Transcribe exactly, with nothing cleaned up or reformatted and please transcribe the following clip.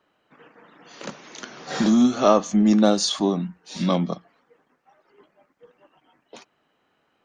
Do you have Mina's phone number?